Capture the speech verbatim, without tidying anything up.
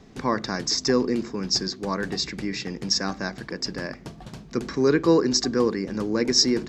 Apartheid still influences water distribution in South Africa today. The political instability and the legacy of